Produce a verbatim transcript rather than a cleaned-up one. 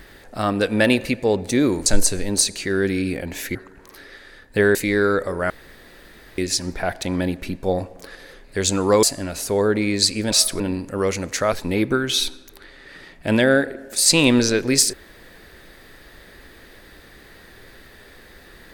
um, that many people do, a sense of insecurity and fear. There's fear around is impacting many people. There's an erosion in authorities, even an erosion of trust, neighbors. And there seems, at least